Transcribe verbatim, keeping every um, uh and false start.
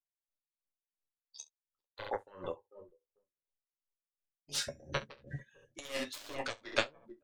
Profundo. Y el como capitán.